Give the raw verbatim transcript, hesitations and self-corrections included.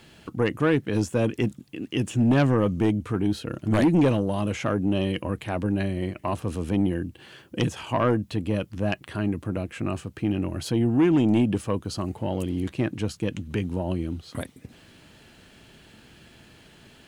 Break Grape is that it it's never a big producer. I mean, right. You can get a lot of Chardonnay or Cabernet off of a vineyard. It's hard to get that kind of production off of Pinot Noir. So you really need to focus on quality. You can't just get big volumes. Right.